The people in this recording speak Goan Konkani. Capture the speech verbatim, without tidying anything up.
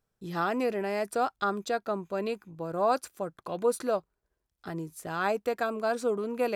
ह्या निर्णयाचो आमच्या कंपनीक बरोच फटको बसलो आनी जायते कामगार सोडून गेले.